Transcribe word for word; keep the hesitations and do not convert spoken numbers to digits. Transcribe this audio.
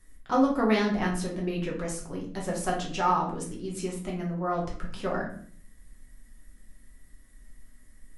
"I'll look around," answered the Major briskly, as if such a job was the easiest thing in the world to procure.